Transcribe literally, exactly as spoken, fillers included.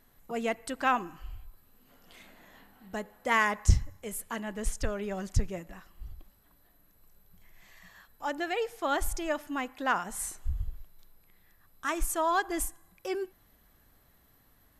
were yet to come. But that is another story altogether. On the very first day of my class, I saw this imp